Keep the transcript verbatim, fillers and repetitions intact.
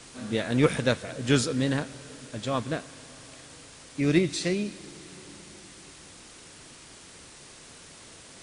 بأن يحذف جزء منها؟ الجواب لا، يريد شيء